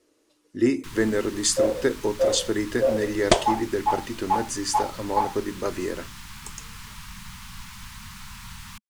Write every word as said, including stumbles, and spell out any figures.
Lì vennero distrutte o trasferite negli archivi del partito nazista a Monaco di Baviera.